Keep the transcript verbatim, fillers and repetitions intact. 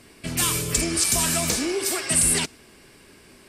Who's follow who's with the